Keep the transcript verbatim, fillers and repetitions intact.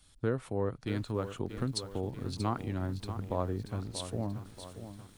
Therefore, the intellectual principle is not united to the body as its form,